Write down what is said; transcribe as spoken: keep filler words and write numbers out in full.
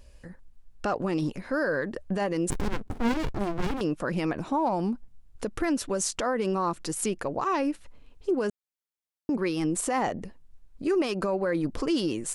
But when he heard that instead of quietly waiting for him at home, the prince was starting off to seek a wife, he was angry and said, "You may go where you please,